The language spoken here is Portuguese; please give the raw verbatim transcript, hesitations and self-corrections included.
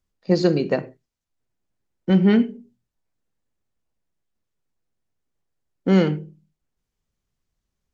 Resumida. Uhum. Hum.